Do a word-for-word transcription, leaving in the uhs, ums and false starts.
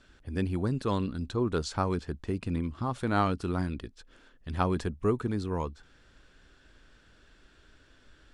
And then he went on and told us how it had taken him half an hour to land it, and how it had broken his rod.